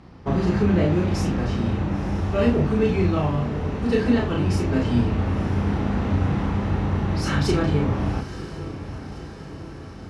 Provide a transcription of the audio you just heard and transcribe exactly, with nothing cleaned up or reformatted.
พี่จะขึ้นบันไดเมื่ออีกสิบนาทีเราให้ผมขึ้นไปยืนรอเพื่อจะขึ้นแล้วก่อนอีกสิบนาทีสามสิบนาที